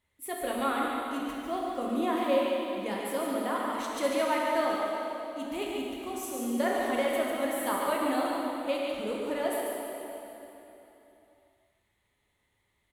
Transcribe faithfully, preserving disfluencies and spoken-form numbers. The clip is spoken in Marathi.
चं प्रमाण इतकं कमी आहे याचं मला आश्चर्य वाटतं. इथे इतकं सुंदर भाड्याचं घर सापडणं हे खरोखरच